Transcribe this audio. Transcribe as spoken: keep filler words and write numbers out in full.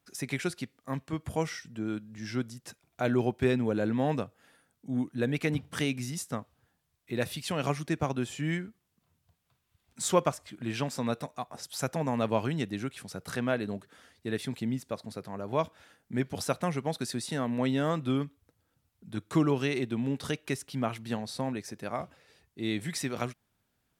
c'est quelque chose qui est un peu proche de, du jeu dit à l'européenne ou à l'allemande, où la mécanique préexiste et la fiction est rajoutée par-dessus, soit parce que les gens s'en attendent, s'attendent à en avoir une, il y a des jeux qui font ça très mal et donc il y a la fiction qui est mise parce qu'on s'attend à l'avoir, mais pour certains je pense que c'est aussi un moyen de, de colorer et de montrer qu'est-ce qui marche bien ensemble, et cetera. Et vu que c'est rajouté